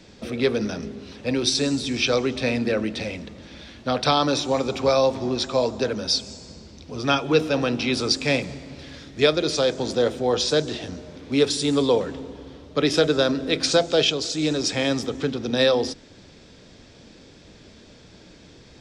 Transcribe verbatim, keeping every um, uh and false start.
forgiven them, and whose sins you shall retain, they are retained. Now Thomas, one of the twelve, who is called Didymus, was not with them when Jesus came. The other disciples therefore said to him, We have seen the Lord. But he said to them, Except I shall see in his hands the print of the nails,